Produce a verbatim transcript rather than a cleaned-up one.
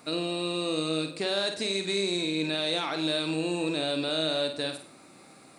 كاتبين يعلمون ما تفعلون